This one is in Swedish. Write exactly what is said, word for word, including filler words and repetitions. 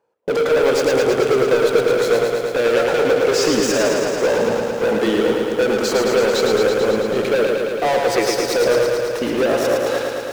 Och då kan jag väl slänga lite produkter också. Jag kommer precis hem från den bion. Jag vet inte så bra också nu, men ikväll. Ja, precis. Så tidigare.